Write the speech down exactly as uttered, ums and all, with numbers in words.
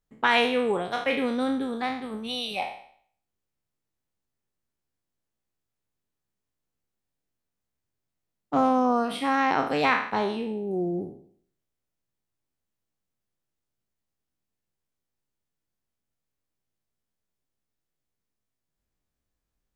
ไปอยู่แล้วก็ไปดูนู่นดูนั่นดูนี่อ่ะเออใช่เอาก็อยากไปอยู่